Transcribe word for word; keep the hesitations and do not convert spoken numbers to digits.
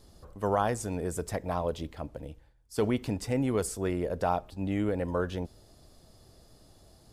Verizon is a technology company, so we continuously adopt new and emerging